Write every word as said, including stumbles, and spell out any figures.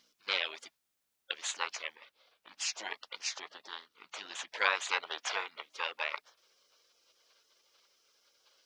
Now with the of his sledgehammer, and struck and struck again until the surprised enemy turned and fell back.